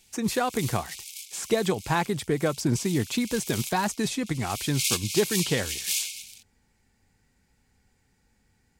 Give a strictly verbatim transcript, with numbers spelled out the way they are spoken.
and shopping cart. Schedule package pickups and see your cheapest and fastest shipping options from different carriers.